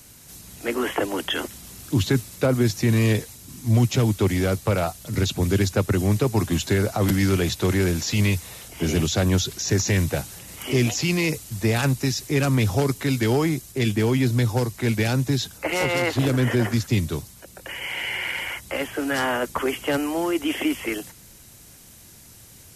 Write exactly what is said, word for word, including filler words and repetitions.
Me gusta mucho. Usted tal vez tiene mucha autoridad para responder esta pregunta porque usted ha vivido la historia del cine desde sí. los años sesenta. Sí. ¿El cine de antes era mejor que el de hoy? ¿El de hoy es mejor que el de antes? ¿O sencillamente es distinto? Es una cuestión muy difícil.